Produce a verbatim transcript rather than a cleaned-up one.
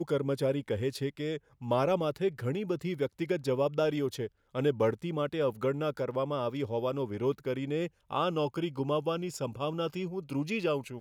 કર્મચારી કહે છે કે, મારા માથે ઘણી બધી વ્યક્તિગત જવાબદારીઓ છે અને બઢતી માટે અવગણના કરવામાં આવી હોવાનો વિરોધ કરીને આ નોકરી ગુમાવવાની સંભાવનાથી હું ધ્રુજી જાઉં છું.